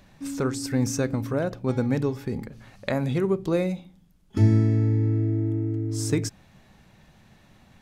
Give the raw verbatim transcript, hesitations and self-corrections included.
third string second fret with the middle finger. And here we play six,